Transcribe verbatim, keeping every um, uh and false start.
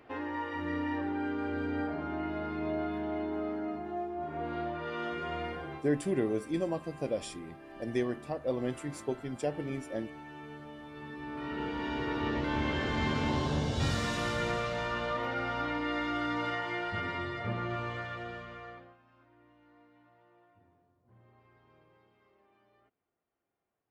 Their tutor was Inomata Tadashi, and they were taught elementary spoken Japanese and